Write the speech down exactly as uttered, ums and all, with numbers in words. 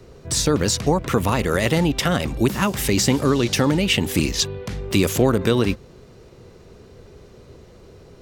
service, or provider at any time without facing early termination fees. The affordability